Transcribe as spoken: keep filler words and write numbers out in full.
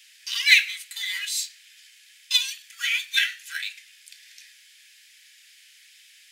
I am, of course, Oprah Winfrey.